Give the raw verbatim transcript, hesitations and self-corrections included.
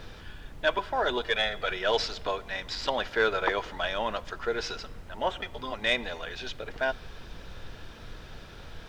Now, before I look at anybody else's boat names, it's only fair that I offer my own up for criticism. Now, most people don't name their lasers, but I found